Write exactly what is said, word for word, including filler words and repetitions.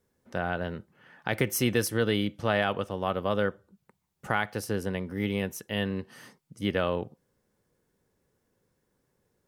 that. And I could see this really play out with a lot of other practices and ingredients in, you know,